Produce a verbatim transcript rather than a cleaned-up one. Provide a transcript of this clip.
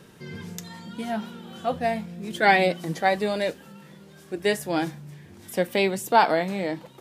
Yeah, okay. You try it and try doing it with this one. It's her favorite spot right here.